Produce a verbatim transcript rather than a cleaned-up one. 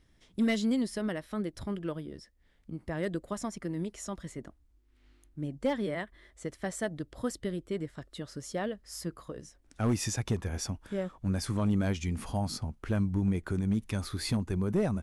Imaginez, nous sommes à la fin des Trente Glorieuses, une période de croissance économique sans précédent. Mais derrière, cette façade de prospérité des fractures sociales se creuse. Ah oui, c'est ça qui est intéressant. Yeah. On a souvent l'image d'une France en plein boom économique insouciante et moderne,